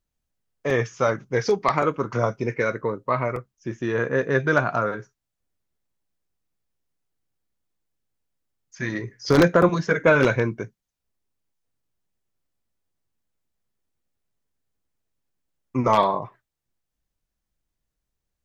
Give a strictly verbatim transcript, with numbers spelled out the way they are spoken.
Exacto. Es un pájaro, pero claro, tienes que dar con el pájaro. Sí, sí, es, es- es de las aves. Sí, suele estar muy cerca de la gente. No.